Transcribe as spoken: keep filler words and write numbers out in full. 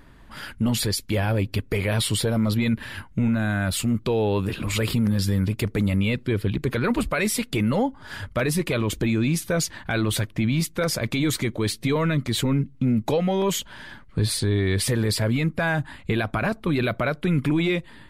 no se espiaba y que Pegasus era más bien un asunto de los regímenes de Enrique Peña Nieto y de Felipe Calderón, pues parece que no, parece que a los periodistas, a los activistas, a aquellos que cuestionan, que son incómodos, pues eh, se les avienta el aparato, y el aparato incluye